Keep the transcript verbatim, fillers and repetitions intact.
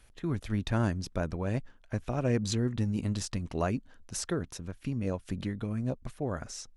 Two or three times, by the way, I thought I observed in the indistinct light the skirts of a female figure going up before us.